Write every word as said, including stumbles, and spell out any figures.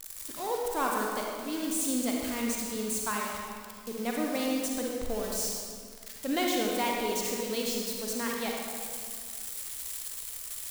An old proverb that really seems at times to be inspired. It never rains, but it pours. The measure of that day's tribulations was not yet